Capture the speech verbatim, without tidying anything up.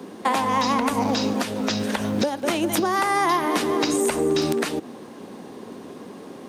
But think twice.